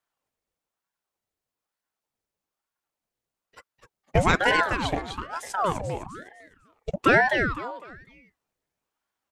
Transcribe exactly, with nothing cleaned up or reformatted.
Exatamente, gente.